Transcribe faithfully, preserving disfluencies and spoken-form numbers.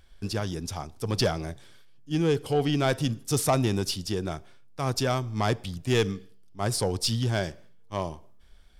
增加延长。怎么讲呢？因为 COVID 十九 这三年的期间呢、啊，大家买笔电、买手机，嘿，哦，